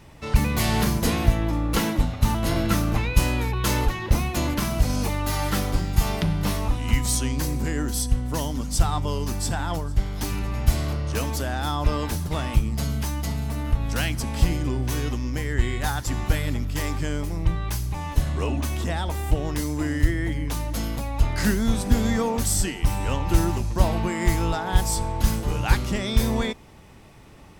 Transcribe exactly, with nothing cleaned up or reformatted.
You've seen Paris from the top of the tower, jumped out of a plane, drank tequila with a mariachi band in Cancun, rode a California wave, cruised New York City under the Broadway lights, but I can't wait.